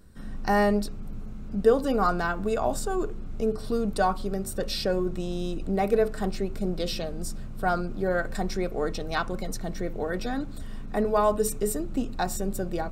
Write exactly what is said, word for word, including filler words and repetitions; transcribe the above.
And building on that, we also include documents that show the negative country conditions from your country of origin, the applicant's country of origin. And while this isn't the essence of the application,